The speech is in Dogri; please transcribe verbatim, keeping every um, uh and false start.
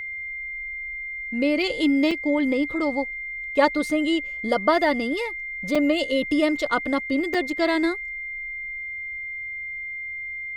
मेरे इन्ने कोल नेईं खड़ोवो! क्या तुसें गी लब्भा दा नेईं ऐ जे में ए टी ऐम्म च अपना पिन दर्ज करा ना आं?